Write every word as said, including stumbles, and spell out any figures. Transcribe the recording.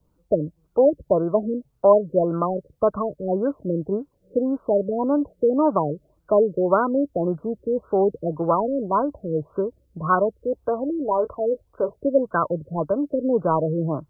पथ परिवहन और जलमार्ग तथा आयुष मंत्री श्री सर्बानंद सोनोवाल कल गोवा में पणजी के फोर्ट अगुआरा लाइट हाउस से भारत के पहले लाइट हाउस फेस्टिवल का उद्घाटन करने जा रहे हैं।